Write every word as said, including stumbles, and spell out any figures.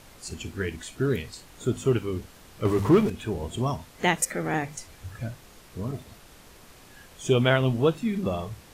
such a great experience. So it's sort of a, a recruitment tool as well. That's correct. Okay, wonderful. So Marilyn, what do you love